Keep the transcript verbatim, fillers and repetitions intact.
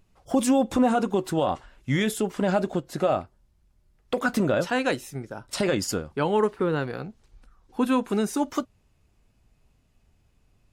호주 오픈의 하드코트와 유에스 오픈의 하드코트가 똑같은가요? 차이가 있습니다. 차이가 있어요. 영어로 표현하면 호주 오픈은 소프트